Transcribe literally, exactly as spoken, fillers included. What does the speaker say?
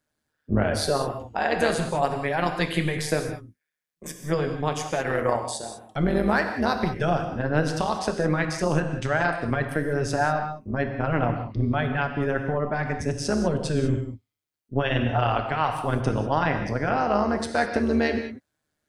Right. So it doesn't bother me. I don't think he makes them really much better at all. So I mean, it might not be done, and there's talks that they might still hit the draft. They might figure this out. Might I don't know. He might not be their quarterback. It's it's similar to when uh, Goff went to the Lions. Like, oh, I don't expect him to maybe